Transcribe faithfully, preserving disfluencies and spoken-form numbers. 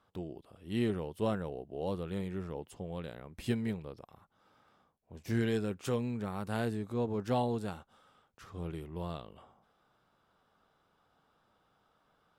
堵的，一手攥着我脖子，另一只手冲我脸上拼命的砸。我剧烈的挣扎，抬起胳膊招架，车里乱了。